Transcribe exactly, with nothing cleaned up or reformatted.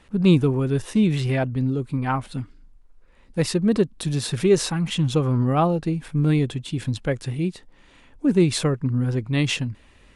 but neither were the thieves he had been looking after. They submitted to the severe sanctions of a morality familiar to Chief Inspector Heat with a certain resignation.